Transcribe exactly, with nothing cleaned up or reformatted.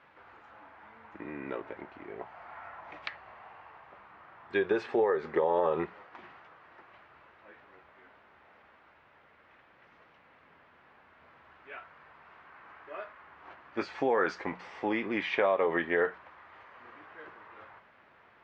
No, thank you. Dude, this floor is gone. Yeah. What? This floor is completely shot over here.